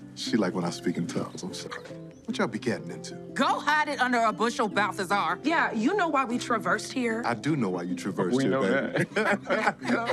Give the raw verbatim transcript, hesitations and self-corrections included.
She like when I speak in tongues. I'm sorry. What y'all be getting into? Go hide it under a bushel, Balthazar. Yeah, you know why we traversed here. I do know why you traversed we here, baby.